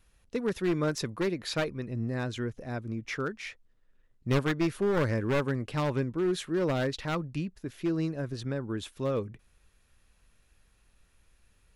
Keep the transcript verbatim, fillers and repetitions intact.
They were three months of great excitement in Nazareth Avenue Church. Never before had Reverend Calvin Bruce realized how deep the feeling of his members flowed.